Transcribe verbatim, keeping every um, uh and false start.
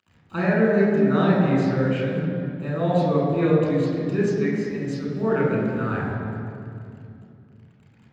I utterly deny the assertion, and also appeal to statistics in support of the denial.